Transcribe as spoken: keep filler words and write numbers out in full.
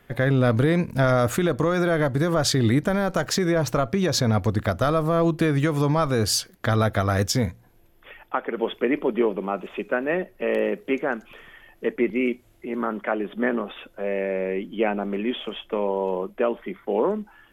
Καλή Λαμπρή. Φίλε Πρόεδρε, αγαπητέ Βασίλη, ήταν ένα ταξίδι αστραπή για σένα από ό,τι κατάλαβα, ούτε δύο εβδομάδες καλά-καλά, έτσι? Ακριβώς, περίπου δύο εβδομάδες ήταν. Ε, πήγα επειδή ήμουν καλεσμένος ε, για να μιλήσω στο Delphi Forum